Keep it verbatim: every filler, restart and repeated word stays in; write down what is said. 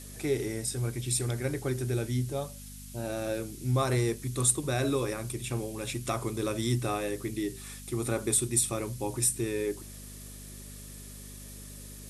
che eh, sembra che ci sia una grande qualità della vita, eh, un mare piuttosto bello e anche, diciamo, una città con della vita e quindi che potrebbe soddisfare un po' queste,